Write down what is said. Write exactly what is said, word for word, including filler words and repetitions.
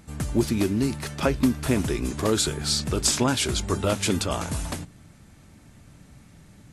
with a unique patent-pending process that slashes production time.